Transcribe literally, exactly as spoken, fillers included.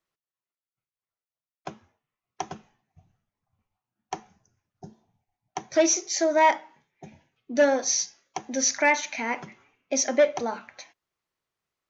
Place it so that the, the scratch cat is a bit blocked.